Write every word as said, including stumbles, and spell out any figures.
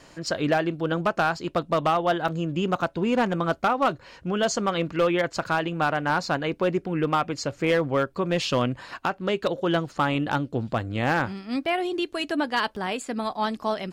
Sa ilalim po ng batas, ipagpabawal ang hindi makatwiran ng mga tawag mula sa mga employer at sakaling maranasan ay pwede pong lumapit sa Fair Work Commission at may kaukulang fine ang kumpanya. Mm-hmm. Pero hindi po ito mag-a-apply sa mga on-call employees